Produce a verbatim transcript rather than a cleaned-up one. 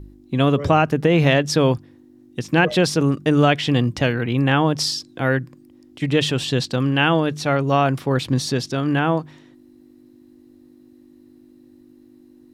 you know, the right. plot that they had. So it's not right. just election integrity. Now it's our judicial system. Now it's our law enforcement system. Now